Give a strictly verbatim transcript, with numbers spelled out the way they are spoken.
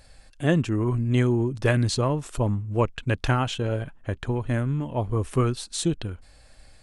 Andrew knew Denisov from what Natasha had told him of her first suitor.